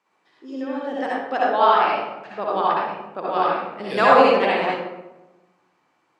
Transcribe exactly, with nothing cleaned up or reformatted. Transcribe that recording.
You know, that, that, but why? But why? But why? And yeah. knowing that I had